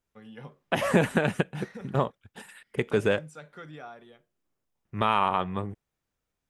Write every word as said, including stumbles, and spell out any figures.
io. No, che Prende cos'è? un sacco di aria. Mamma mia.